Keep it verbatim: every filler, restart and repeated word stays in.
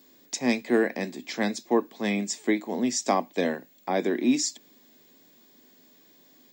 tanker and transport planes frequently stop there, either east